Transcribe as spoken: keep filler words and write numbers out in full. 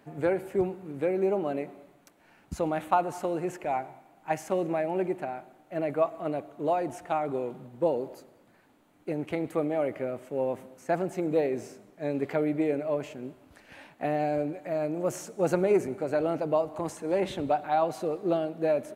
very few, very little money. So my father sold his car. I sold my only guitar, and I got on a Lloyd's cargo boat and came to America for seventeen days in the Caribbean Ocean. And, and it was, was amazing because I learned about constellation, but I also learned that